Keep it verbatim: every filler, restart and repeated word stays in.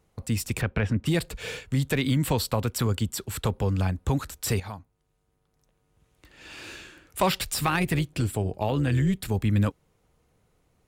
Statistiken präsentiert. Weitere Infos dazu gibt es auf toponline punkt c h. Fast zwei Drittel von allen Leuten, die bei einem